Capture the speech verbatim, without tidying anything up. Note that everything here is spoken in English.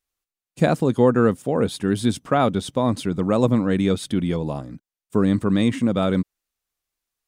Catholic Order of Foresters is proud to sponsor the Relevant Radio studio line. For information about